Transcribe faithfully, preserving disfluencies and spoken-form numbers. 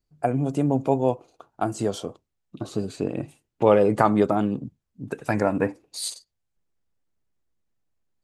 al mismo tiempo un poco ansioso. No sé si por el cambio tan, tan grande.